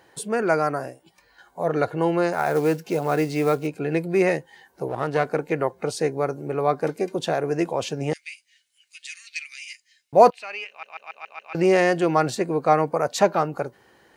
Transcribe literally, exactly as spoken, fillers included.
उसमें लगाना है। और लखनऊ में आयुर्वेद की हमारी जीवा की क्लिनिक भी है, तो वहाँ जा करके डॉक्टर से एक बार मिलवा करके कुछ आयुर्वेदिक औषधियाँ भी उनको जरूर दिलवाइए। बहुत सारी औषधियाँ हैं जो मानसिक विकारों पर अच्छा काम करती हैं।